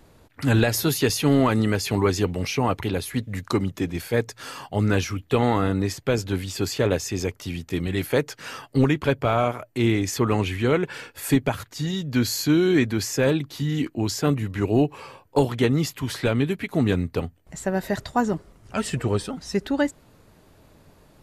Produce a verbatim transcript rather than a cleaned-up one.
L'association Animation Loisirs Bonchamp a pris la suite du comité des fêtes en ajoutant un espace de vie sociale à ses activités. Mais les fêtes, on les prépare et Solange Viol fait partie de ceux et de celles qui, au sein du bureau, organisent tout cela. Mais depuis combien de temps ? Ça va faire trois ans. Ah, c'est tout récent ? C'est tout récent.